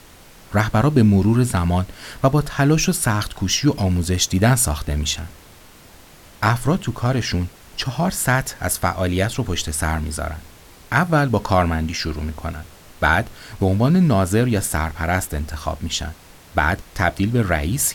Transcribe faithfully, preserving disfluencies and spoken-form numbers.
رهبرها به مرور زمان و با تلاش و سخت کوشی و آموزش دیدن ساخته میشن. افراد تو کارشون چهار سطح از فعالیت رو پشت سر میذارن. اول با کارمندی شروع میکنن. بعد به عنوان ناظر یا سرپرست انتخاب میشن. بعد تبدیل به رئیس